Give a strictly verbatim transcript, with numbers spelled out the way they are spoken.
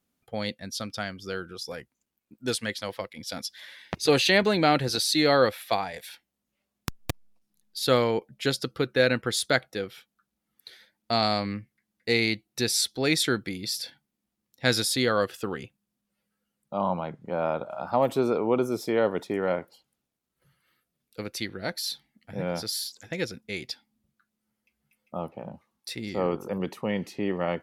point, and sometimes they're just like, this makes no fucking sense. So a shambling mound has a C R of five. So just to put that in perspective, um, a displacer beast has a C R of three. Oh my god! How much is it? What is the C R of a T-Rex? Of a T-Rex? I think yeah. it's a, I think it's an eight. Okay. T. So it's in between T-Rex